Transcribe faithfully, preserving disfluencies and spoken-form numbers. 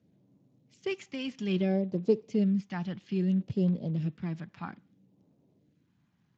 Six days later, the victim started feeling pain in her private part.